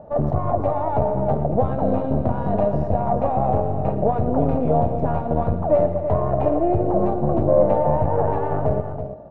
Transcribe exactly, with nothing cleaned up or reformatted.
One Dallas Tower, one New York Town, one Fifth Avenue.